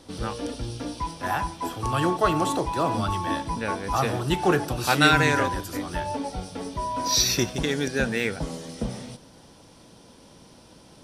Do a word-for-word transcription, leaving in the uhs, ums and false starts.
なえそんな妖怪いましたっけあのアニメ。あのニコレットの シーエム みたいなやつですかね。 シーエム じゃねえわ。